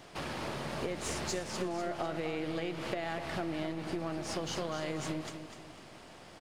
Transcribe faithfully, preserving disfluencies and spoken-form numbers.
It's just more of a laid-back, come in if you want to socialize and